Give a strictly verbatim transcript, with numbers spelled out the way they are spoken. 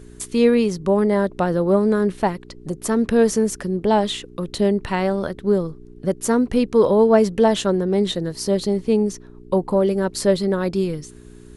This theory is borne out by the well-known fact that some persons can blush or turn pale at will, that some people always blush on the mention of certain things or calling up certain ideas.